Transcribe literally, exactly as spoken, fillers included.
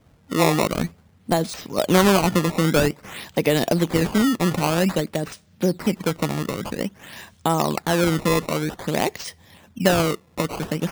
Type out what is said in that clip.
role model. That's normally off of the same boat, like an education in college, like that's the typical thing I go through. Um, I wouldn't say it's always correct, though it's just like a